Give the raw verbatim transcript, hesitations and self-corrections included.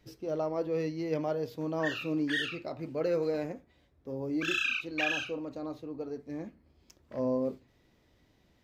इसके अलावा जो है ये हमारे सोना और सोनी, ये देखिए काफ़ी बड़े हो गए हैं, तो ये भी चिल्लाना शोर मचाना शुरू कर देते हैं। और